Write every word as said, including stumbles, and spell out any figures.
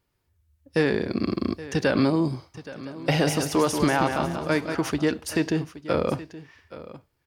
Øhm, det der med at have så store smerter og ikke kunne få hjælp til det, og